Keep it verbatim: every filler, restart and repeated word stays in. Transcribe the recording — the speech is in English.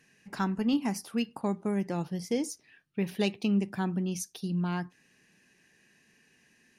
The company has three corporate offices, reflecting the company's key markets.